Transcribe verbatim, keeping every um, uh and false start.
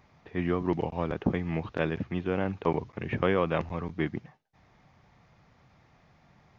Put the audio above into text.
حجاب رو با حالتهای مختلف میذارن تا واکنشهای آدمها رو ببینن.